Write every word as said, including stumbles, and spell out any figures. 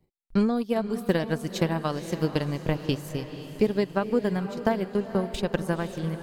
Но я быстро разочаровалась в выбранной профессии. Первые два года нам читали только общеобразовательный